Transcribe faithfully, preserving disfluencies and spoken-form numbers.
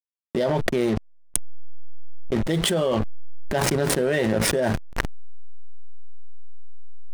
digamos que el techo casi no se ve, o sea,